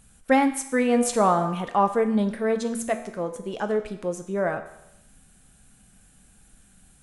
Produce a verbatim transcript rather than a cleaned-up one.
France, free and strong, had offered an encouraging spectacle to the other peoples of Europe.